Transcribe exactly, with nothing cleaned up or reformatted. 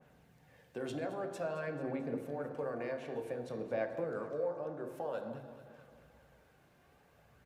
There's never a time when we can afford to put our national defense on the back burner or underfund